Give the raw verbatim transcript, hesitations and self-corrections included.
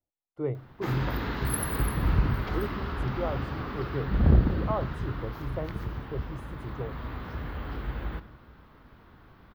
对，不影响不是第一集、第二集会对，第二季和第三集或第四季中。